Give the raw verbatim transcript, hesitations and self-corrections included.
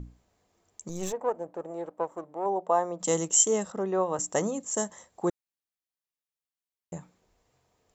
ежегодный турнир по футболу памяти алексея хрулева станица куликовская